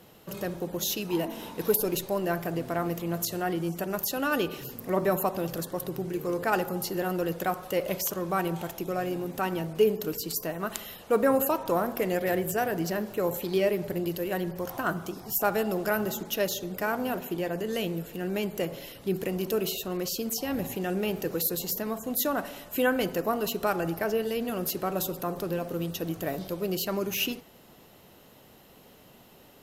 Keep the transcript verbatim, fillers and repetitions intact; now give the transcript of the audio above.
tempo possibile, e questo risponde anche a dei parametri nazionali ed internazionali. Lo abbiamo fatto nel trasporto pubblico locale, considerando le tratte extraurbane, in particolare di montagna, dentro il sistema. Lo abbiamo fatto anche nel realizzare ad esempio filiere imprenditoriali importanti. Sta avendo un grande successo in Carnia la filiera del legno, finalmente gli imprenditori si sono messi insieme, finalmente questo sistema funziona, finalmente quando si parla di case del legno non si parla soltanto della provincia di Trento, quindi siamo riusciti